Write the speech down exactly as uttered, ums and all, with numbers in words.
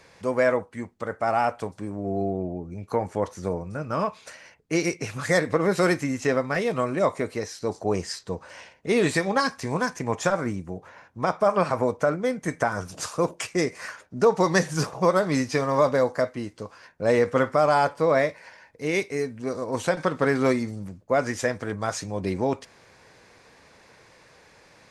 dove ero più preparato, più in comfort zone, no? E, e magari il professore ti diceva: Ma io non le ho che ho chiesto questo. E io dicevo: Un attimo, un attimo, ci arrivo. Ma parlavo talmente tanto che dopo mezz'ora mi dicevano: Vabbè, ho capito, lei è preparato, eh? E, e ho sempre preso i- quasi sempre il massimo dei voti.